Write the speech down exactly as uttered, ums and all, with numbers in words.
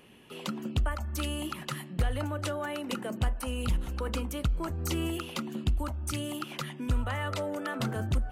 Party, gali moto waimbika party, kodi ndi kuti, kuti, nyumba yako una manga kuti.